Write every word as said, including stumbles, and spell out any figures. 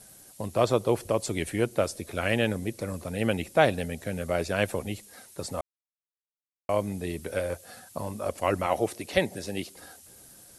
Und das hat oft dazu geführt, dass die kleinen und mittleren Unternehmen nicht teilnehmen können, weil sie einfach nicht das Know-how haben, die, äh, und vor allem auch oft die Kenntnisse nicht.